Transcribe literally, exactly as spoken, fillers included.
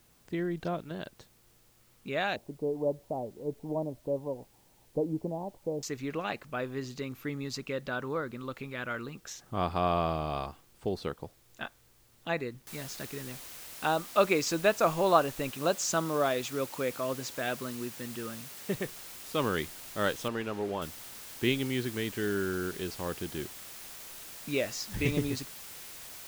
theory dot net. Yeah, it's a great website. It's one of several that you can access if you'd like by visiting free music ed dot org and looking at our links. Aha, full circle. Uh, I did. Yeah, stuck it in there. Um, okay, so that's a whole lot of thinking. Let's summarize real quick all this babbling we've been doing. Summary. All right, summary number one. Being a music major is hard to do. Yes, being a music